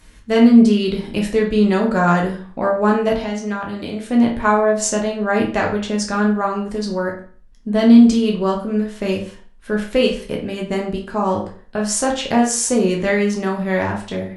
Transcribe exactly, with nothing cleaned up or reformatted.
Then indeed, if there be no God, or one that has not an infinite power of setting right that which has gone wrong with his work, then indeed welcome the faith, for faith it may then be called, of such as say there is no hereafter.